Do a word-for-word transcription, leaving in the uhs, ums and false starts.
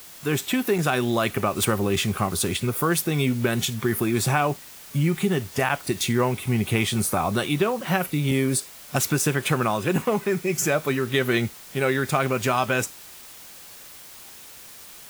there's two things I like about this Revelation conversation. The first thing you mentioned briefly is how you can adapt it to your own communication style. Now, you don't have to use a specific terminology. I know in the example you're giving, you know, you're talking about job as